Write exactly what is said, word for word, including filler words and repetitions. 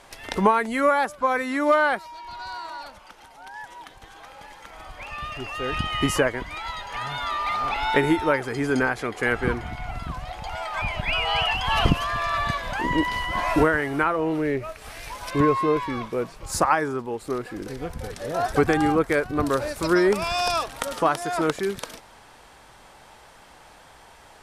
Come on, U S, buddy, U S. He's third? He's second. And he, like I said, he's the national champion. Wearing not only real snowshoes, but sizable snowshoes. They look good, yeah. But then you look at number three, plastic snowshoes.